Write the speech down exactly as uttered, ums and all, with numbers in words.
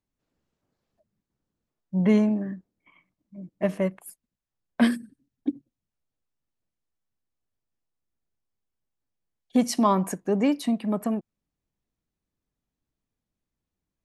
Değil mi? Evet. Hiç mantıklı değil çünkü matem